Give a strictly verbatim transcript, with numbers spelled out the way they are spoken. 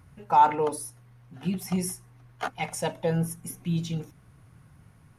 Carlos gives his acceptance speech in